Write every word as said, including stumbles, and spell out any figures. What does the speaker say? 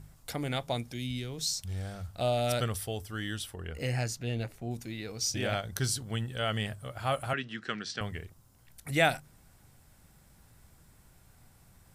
coming up on three years. Yeah, uh, it's been a full three years for you. It has been a full three years. Yeah, because yeah, when I mean, how how did you come to Stonegate? Yeah.